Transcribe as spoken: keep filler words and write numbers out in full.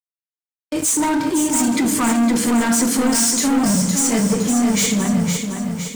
"It's not easy to find a philosopher's stone," said the Englishman.